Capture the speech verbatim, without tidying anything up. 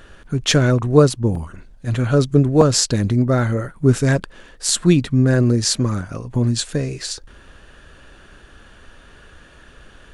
Her child was born, and her husband was standing by her with that sweet manly smile upon his face.